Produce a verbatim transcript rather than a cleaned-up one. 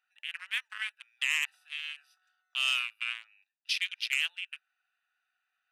And remember the masses of um, Chu channeling